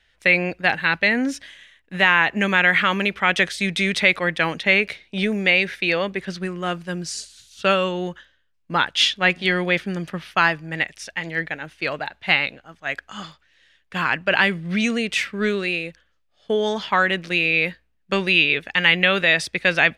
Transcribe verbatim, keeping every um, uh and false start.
thing that happens that no matter how many projects you do take or don't take, you may feel, because we love them so much, like you're away from them for five minutes and you're going to feel that pang of like, oh God. But I really, truly, wholeheartedly believe, and I know this because I've